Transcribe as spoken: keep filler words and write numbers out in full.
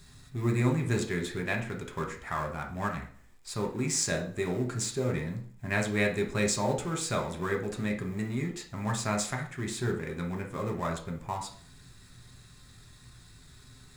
We were the only visitors who had entered the torture tower that morning, so at least said the old custodian, and as we had the place all to ourselves, we were able to make a minute and more satisfactory survey than would have otherwise been possible.